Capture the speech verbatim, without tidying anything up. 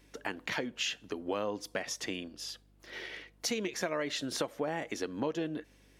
and coach the world's best teams. Team Acceleration Software is a modern,